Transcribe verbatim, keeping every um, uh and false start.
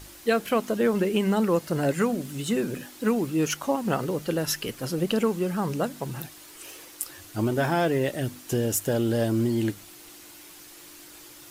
Jag pratade ju om det innan låten här, rovdjur. Rovdjurskameran låter läskigt. Alltså vilka rovdjur handlar det om här? Ja, men det här är ett ställe en mil